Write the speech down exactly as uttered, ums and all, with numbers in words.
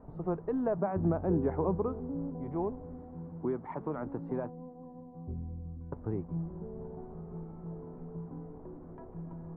صفر إلا بعد ما أنجح وأبرز يجون ويبحثون عن تسهيلات الطريق.